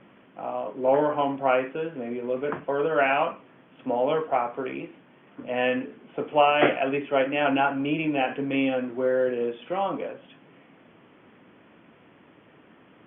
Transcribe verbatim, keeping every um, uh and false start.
uh, lower home prices, maybe a little bit further out, smaller properties, and supply, at least right now, not meeting that demand where it is strongest.